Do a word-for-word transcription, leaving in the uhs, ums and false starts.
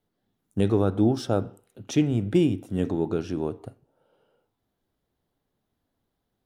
Njegova duša čini bit njegovoga života.